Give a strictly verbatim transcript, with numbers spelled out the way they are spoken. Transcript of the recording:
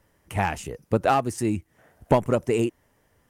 cash it. But obviously, bump it up to eight